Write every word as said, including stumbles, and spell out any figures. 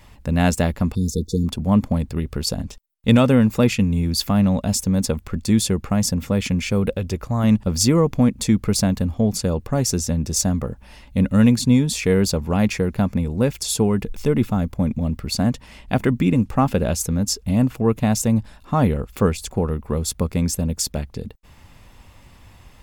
The Nasdaq Composite jumped one point three percent. In other inflation news, final estimates of producer price inflation showed a decline of zero point two percent in wholesale prices in December. In earnings news, shares of rideshare company Lyft soared thirty-five point one percent after beating profit estimates and forecasting higher first-quarter gross bookings than expected.